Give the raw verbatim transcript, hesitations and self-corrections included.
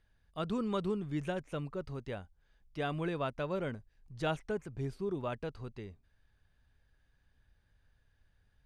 अधूनमधून विजा चमकत होत्या, त्यामुळे वातावरण जास्तच भेसूर वाटत होते.